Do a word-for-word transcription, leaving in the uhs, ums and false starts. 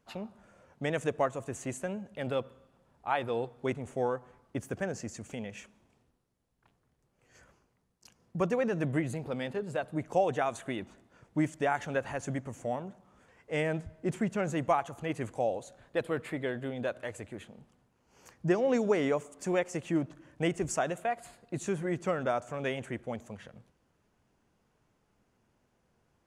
many of the parts of the system end up idle, waiting for its dependencies to finish. But the way that the bridge is implemented is that we call JavaScript with the action that has to be performed, and it returns a batch of native calls that were triggered during that execution. The only way of, to execute native side effects is to return that from the entry point function.